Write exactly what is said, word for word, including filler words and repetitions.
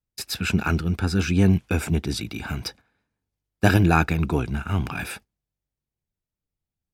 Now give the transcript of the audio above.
Zwischen anderen Passagieren öffnete sie die Hand. Darin lag ein goldener Armreif.